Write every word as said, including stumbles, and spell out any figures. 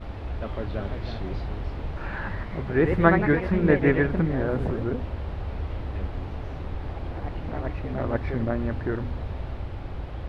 Yapacağım bir şey. Abi resmen götümle devirdim ya sizi. Bak şimdi, bak şimdi ben yapıyorum.